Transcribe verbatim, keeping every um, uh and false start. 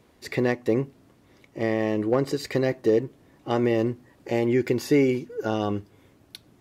It's connecting, and once it's connected, I'm in, and you can see um,